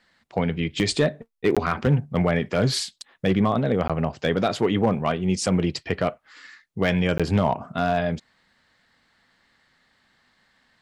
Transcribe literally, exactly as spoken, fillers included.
point of view just yet. It will happen, and when it does, maybe Martinelli will have an off day. But that's what you want, right? You need somebody to pick up when the other's not. Um,